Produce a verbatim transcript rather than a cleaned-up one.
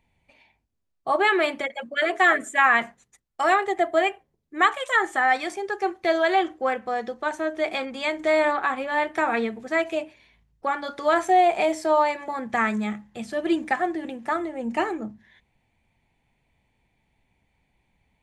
Obviamente te puede cansar, obviamente te puede, más que cansada, yo siento que te duele el cuerpo de tú pasarte el día entero arriba del caballo, porque sabes que cuando tú haces eso en montaña, eso es brincando y brincando y brincando.